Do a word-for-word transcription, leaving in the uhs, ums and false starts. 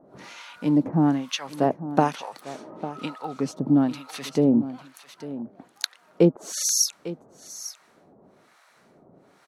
in the carnage of that battle in August of nineteen fifteen. It's it's